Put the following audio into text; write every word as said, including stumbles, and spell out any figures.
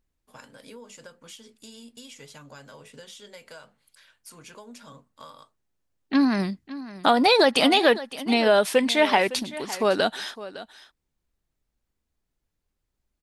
欢的，因为我学的不是医医学相关的，我学的是那个组织工程，呃，嗯，哦，那个点那个那个分支还是挺不错的。